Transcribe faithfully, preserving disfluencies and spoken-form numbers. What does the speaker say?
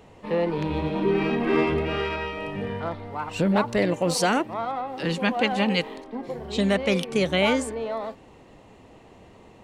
Je m'appelle Rosa. Je m'appelle Jeannette. Je m'appelle Thérèse.